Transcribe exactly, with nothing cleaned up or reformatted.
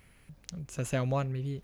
แซลมอนไหมพี่